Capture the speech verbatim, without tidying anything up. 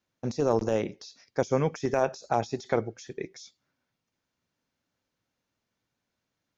presència d'aldehíds, que són oxidats a àcids carboxílics.